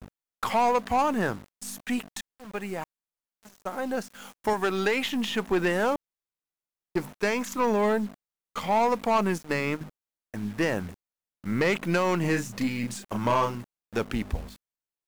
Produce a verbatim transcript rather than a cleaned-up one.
call upon him, speak to him, but he has designed us for relationship with him. Give thanks to the Lord, call upon his name, and then make known his deeds among the peoples.